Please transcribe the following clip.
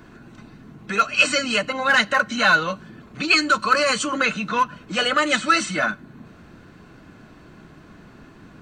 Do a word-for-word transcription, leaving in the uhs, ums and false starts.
Pero ese día tengo ganas de estar tirado viendo Corea del Sur, México y Alemania, Suecia.